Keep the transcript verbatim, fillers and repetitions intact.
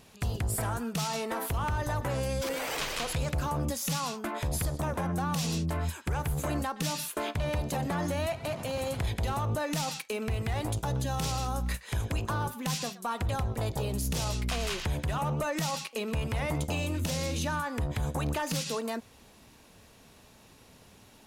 Sunboy now fall away, cause here come the sound, super abound. Rough win a bluff, eternally. Double up, imminent attack. We have lot of bad doublet in stock, eh? Double up, imminent invasion. With Kazuto